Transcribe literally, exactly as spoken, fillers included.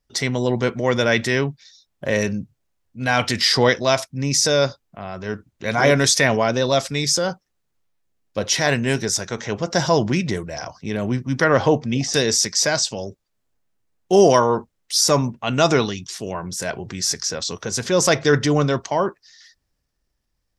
team a little bit more than I do. And now Detroit left Nisa. Uh, they're and I understand why they left Nisa. But Chattanooga's like, okay, what the hell we do now? You know, we, we better hope Nisa is successful or some another league forms that will be successful, because it feels like they're doing their part.